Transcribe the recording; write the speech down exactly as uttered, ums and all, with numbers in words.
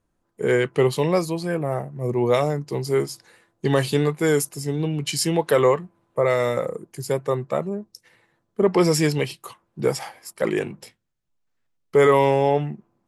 Eh, pero son las doce de la madrugada, entonces imagínate, está haciendo muchísimo calor para que sea tan tarde, pero pues así es México, ya sabes, caliente. Pero